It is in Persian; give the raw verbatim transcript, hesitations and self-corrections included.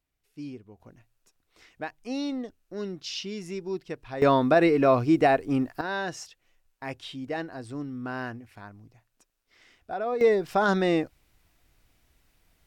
فیر بکند. و این اون چیزی بود که پیامبر الهی در این عصر اکیداً از اون منع فرمودند. برای فهم